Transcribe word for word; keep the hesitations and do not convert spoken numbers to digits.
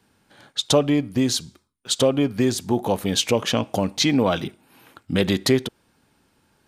Study this, study this book of instruction continually. Meditate